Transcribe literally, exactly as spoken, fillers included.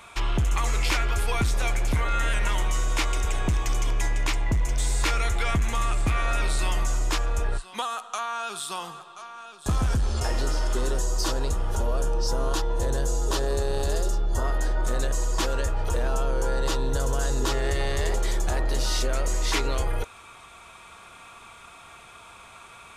I'ma try before I stop crying on. Said I got my eyes on, my eyes on. I just did a twenty-four song in a biz, huh, in a building, they already know my name. At the show, she gon'